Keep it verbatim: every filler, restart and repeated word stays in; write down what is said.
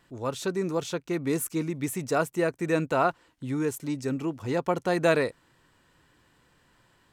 ವರ್ಷದಿಂದ್ ವರ್ಷಕ್ಕೆ ಬೇಸ್ಗೆಲಿ ಬಿಸಿ ಜಾಸ್ತಿ ಆಗ್ತಿದೆ ಅಂತ ಯು.ಎಸ್.ಲಿ ಜನ್ರು ಭಯ ಪಡ್ತಾ ಇದಾರೆ.